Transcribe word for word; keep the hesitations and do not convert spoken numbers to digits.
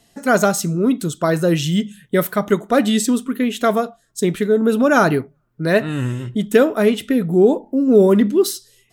atrasasse muito, os pais da Gi iam ficar preocupadíssimos porque a gente tava sempre chegando no mesmo horário, né? Uhum. Então, a gente pegou um ônibus